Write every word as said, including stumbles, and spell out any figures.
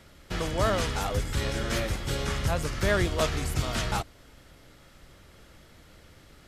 The world. Alexander Ready has a very lovely smile.